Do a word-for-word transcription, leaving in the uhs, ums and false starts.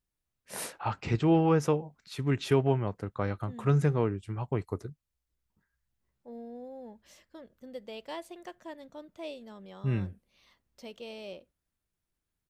아, 개조해서 집을 지어보면 어떨까? 약간 그런 음. 생각을 요즘 하고 있거든. 오, 그럼 근데 내가 생각하는 음, 컨테이너면 되게